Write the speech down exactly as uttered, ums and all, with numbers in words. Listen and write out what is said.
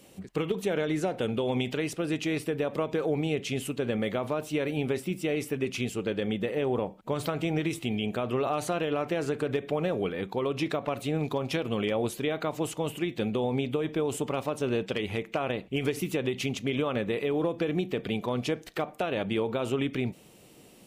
Producția realizată în două mii treisprezece este de aproape o mie cinci sute de megawatți, iar investiția este de cinci sute de mii de euro. Constantin Ristin din cadrul A S A relatează că deponeul ecologic aparținând concernului austriac a fost construit în două mii doi pe o suprafață de trei hectare. Investiția de cinci milioane de euro permite prin concept captarea biogazului prin